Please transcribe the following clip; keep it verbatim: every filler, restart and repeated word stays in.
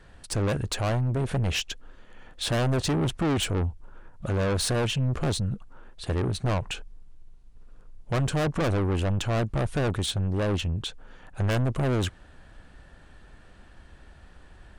to let the tying be finished, saying that it was brutal, although a surgeon present said it was not. One tied brother was untied by Ferguson, the agent, and then the brothers